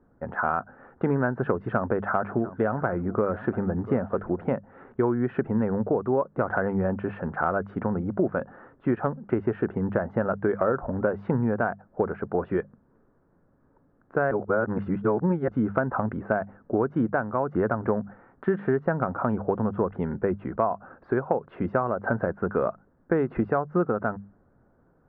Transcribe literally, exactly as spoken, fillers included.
检查，这名男子手机上被查出两百余个视频文件和图片。由于视频内容过多，调查人员只审查了其中的一部分。据称，这些视频展现了对儿童的性虐待或者是剥削。在有个许多工业季翻糖比赛国际蛋糕节当中，支持香港抗议活动的作品被举报，随后取消了参赛资格。被取消资格的蛋